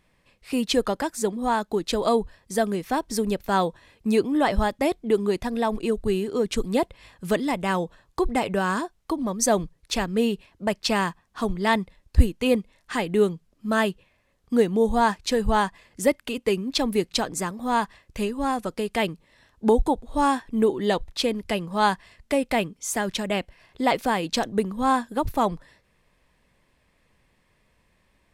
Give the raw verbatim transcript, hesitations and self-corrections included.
Khi chưa có các giống hoa của châu Âu do người Pháp du nhập vào, những loại hoa Tết được người Thăng Long yêu quý ưa chuộng nhất vẫn là đào, cúc đại đóa, cúc móng rồng, trà my, bạch trà, hồng lan, thủy tiên, hải đường, mai. Người mua hoa, chơi hoa rất kỹ tính trong việc chọn dáng hoa, thế hoa và cây cảnh. Bố cục hoa, nụ lộc trên cành hoa, cây cảnh sao cho đẹp, lại phải chọn bình hoa, góc phòng.